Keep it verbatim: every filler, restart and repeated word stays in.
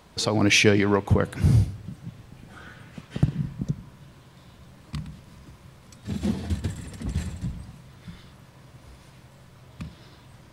So I want to show you real quick.